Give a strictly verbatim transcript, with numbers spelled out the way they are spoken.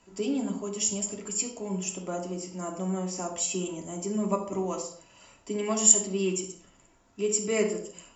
Ты не находишь несколько секунд, чтобы ответить на одно мое сообщение, на один мой вопрос. Ты не можешь ответить. Я тебе этот